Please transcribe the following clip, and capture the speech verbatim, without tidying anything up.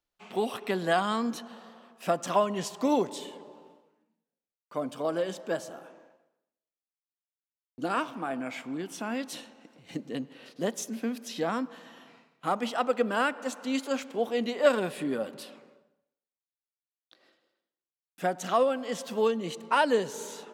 Spruch gelernt, Vertrauen ist gut, Kontrolle ist besser. Nach meiner Schulzeit, in den letzten fünfzig Jahren, habe ich aber gemerkt, dass dieser Spruch in die Irre führt. Vertrauen ist wohl nicht alles,